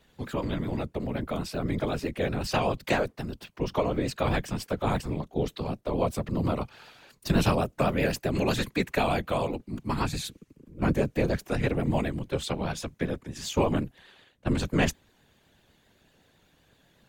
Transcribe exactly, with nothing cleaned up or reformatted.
onko sulla ongelmia unettomuuden kanssa ja minkälaisia keinoja sä oot käyttänyt. Plus kolme viisi kahdeksan nolla kahdeksan nolla kuusi nolla nolla nolla WhatsApp-numero. Sinne saa laittaa viestiä. Mulla on siis pitkä aika ollut. Mähän siis, mä en tiedä tietääkö tätä hirveän moni, mutta jossain vaiheessa pidettiin siis Suomen tämmöiset mest...